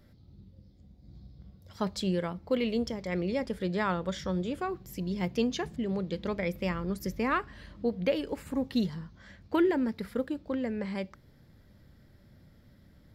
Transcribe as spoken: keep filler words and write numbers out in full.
خطيرة. كل اللي انت هتعمليه هتفرديها على بشرة نظيفة وتسيبيها تنشف لمدة ربع ساعة نص ساعة، وابدأي افركيها. كل ما تفركي كل ما هت